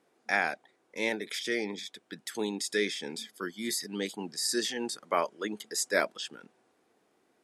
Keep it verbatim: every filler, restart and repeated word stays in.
at, and exchanged between stations for use in making decisions about link establishment.